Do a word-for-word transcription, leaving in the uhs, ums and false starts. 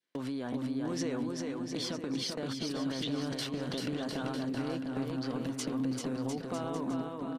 Wie ein Museum. Ich habe mich sehr viel engagiert für die bilateralen Weg, Bewegung zur Beziehung mit Europa und